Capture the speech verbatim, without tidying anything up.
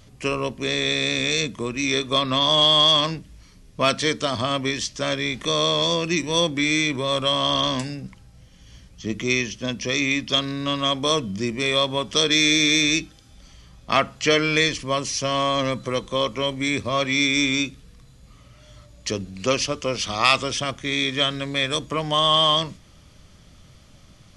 রূপে করিয়ে গণন পাছে তাহা বিস্তারি করিব বিবরণ। শ্রীকৃষ্ণ চৈতন্য নবদ্বীপে অবতরী আটচল্লিশ বৎসর প্রকট বিহরি। চোদ্দ শত সাত সখী জন্মের প্রমাণ